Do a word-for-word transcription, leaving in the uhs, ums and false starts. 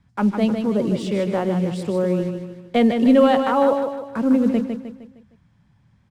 I'm thankful that you shared that in your story. And you know what? I'll, I don't even think